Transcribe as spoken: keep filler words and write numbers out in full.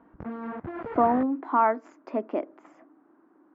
Phone parts tickets.